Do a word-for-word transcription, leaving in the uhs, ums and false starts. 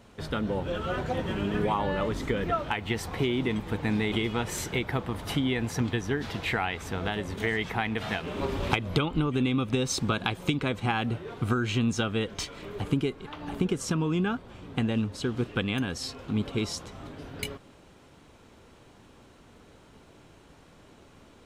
Istanbul. Wow, that was good. I just paid, and but then they gave us a cup of tea and some dessert to try, so that is very kind of them. I don't know the name of this, but I think I've had versions of it. I think it I think it's semolina and then served with bananas. Let me taste.